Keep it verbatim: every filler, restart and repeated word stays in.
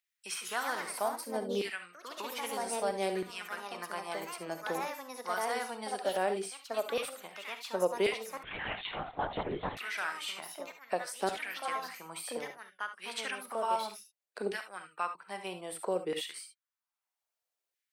И сияло ли солнце над миром, тучи заслоняли небо и нагоняли темноту. Глаза его не загорались, но по-прежнему окружающее, как стан рожденных ему сил. Вечером бывало, когда он, по обыкновению сгорбившись,